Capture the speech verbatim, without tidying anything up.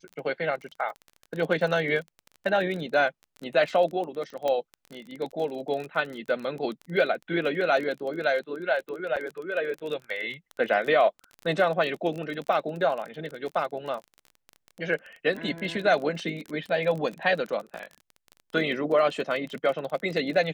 就会非常之差，它就会相当于相当于你在你在烧锅炉的时候，你一个锅炉工，他你的门口越来堆了越来越多越来越多越来越多越来越多越来越多的煤的燃料，那这样的话你的锅炉工直接就罢工掉了，你身体可能就罢工了。就是人体必须在维持一维持在一个稳态的状态，所以你如果让血糖一直飙升的话，并且一旦你